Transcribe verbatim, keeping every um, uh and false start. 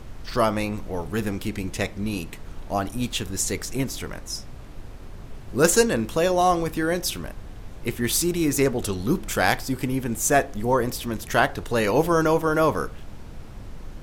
strumming or rhythm-keeping technique on each of the six instruments. Listen and play along with your instrument. If your C D is able to loop tracks, you can even set your instrument's track to play over and over and over.